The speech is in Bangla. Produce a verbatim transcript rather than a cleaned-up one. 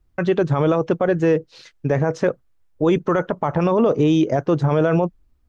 যেটা ঝামেলা হতে পারে যে দেখা যাচ্ছে ওই প্রোডাক্টটা পাঠানো হলো এই এত ঝামেলার মধ্যে,